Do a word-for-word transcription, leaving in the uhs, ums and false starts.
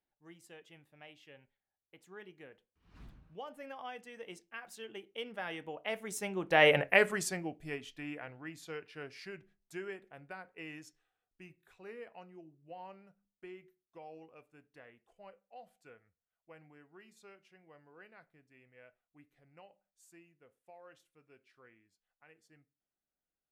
research information. It's really good. One thing that I do that is absolutely invaluable every single day, and every single PhD and researcher should do it, and that is be clear on your one big goal of the day. Quite often, when we're researching, when we're in academia, we cannot see the forest for the trees, and it's important